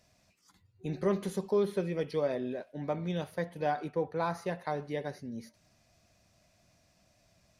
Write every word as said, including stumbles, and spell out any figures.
In pronto soccorso arriva Joel, un bambino affetto da ipoplasia cardiaca sinistra.